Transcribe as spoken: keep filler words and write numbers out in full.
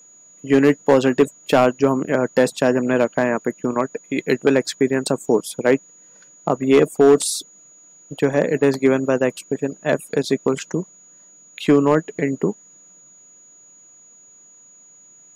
Unit positive charge जो हम test charge हमने रखा है यहाँ पे Q not, it will experience a force, right. अब ये फोर्स जो है it is given by the expression F is equals to Q not into